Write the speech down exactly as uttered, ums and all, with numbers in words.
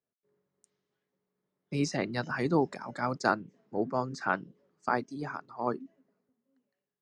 你成日係度攪攪震，冇幫襯，快啲行開